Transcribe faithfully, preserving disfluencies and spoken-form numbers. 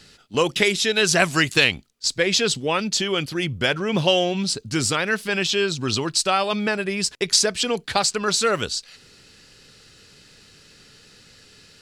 Location is everything. Spacious one, two, and three bedroom homes, designer finishes, resort-style amenities, exceptional customer service.